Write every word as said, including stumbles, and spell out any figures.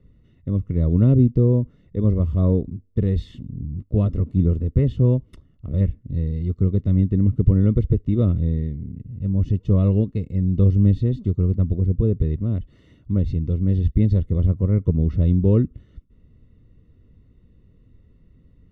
Hemos creado un hábito, hemos bajado tres, cuatro kilos de peso. A ver, eh, yo creo que también tenemos que ponerlo en perspectiva. Eh, hemos hecho algo que en dos meses yo creo que tampoco se puede pedir más. Hombre, si en dos meses piensas que vas a correr como Usain Bolt,